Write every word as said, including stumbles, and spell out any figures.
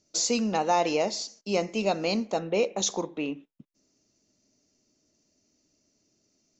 signe d'Àries i antigament també Escorpí.